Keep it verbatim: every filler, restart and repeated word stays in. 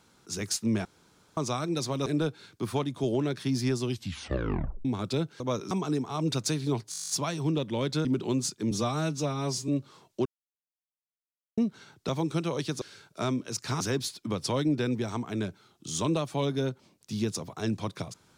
sechsten März. Man sagen, das war das Ende, bevor die Corona-Krise hier so richtig hatte. Aber wir haben an dem Abend tatsächlich noch zweihundert Leute, die mit uns im Saal saßen. Und davon könnt ihr euch jetzt, ähm, es kann selbst überzeugen, denn wir haben eine Sonderfolge, die jetzt auf allen Podcasts